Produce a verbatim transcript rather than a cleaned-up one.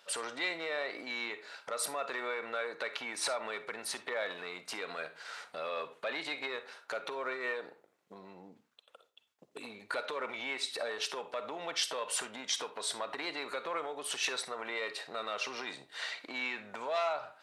обсуждения и рассматриваем на такие самые принципиальные темы э, политики, которые, э, которым есть что подумать, что обсудить, что посмотреть, и которые могут существенно влиять на нашу жизнь. И два